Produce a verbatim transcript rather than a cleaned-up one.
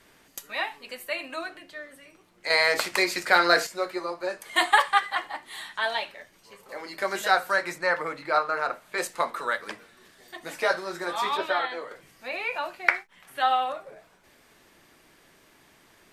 Yeah, you can stay new in New Jersey. And she thinks she's kind of like Snooki a little bit. I like her. She's cool. And when you come inside Frankie's neighborhood, you got to learn how to fist pump correctly. Miss Catalina's going to teach oh, us man. how to do it. Me? Okay. So...